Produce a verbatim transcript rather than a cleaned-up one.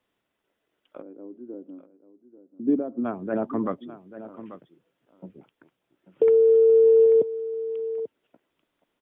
All right, I will do that now. I will do that now. Do that now. Then I'll come back to you. Then I'll come back to you. Okay.